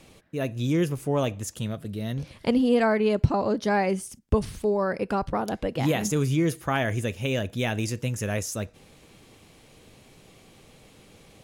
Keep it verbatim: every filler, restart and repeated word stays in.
like years before like this came up again. And he had already apologized before it got brought up again. Yes, it was years prior. He's like, hey, like, yeah, these are things that I like.